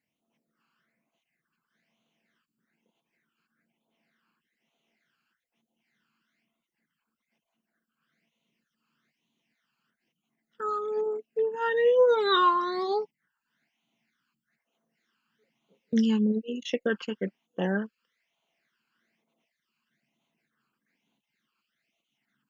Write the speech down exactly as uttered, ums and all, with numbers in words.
Yeah, maybe you should go take a bath.